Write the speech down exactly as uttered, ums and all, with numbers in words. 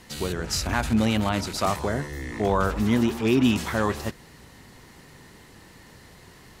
Whether it's half a million lines of software or nearly eighty pyrotechnic